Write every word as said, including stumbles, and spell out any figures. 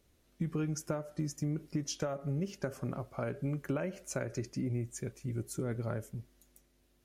Übrigens darf dies die Mitgliedstaaten nicht davon abhalten, gleichzeitig die Initiative zu ergreifen.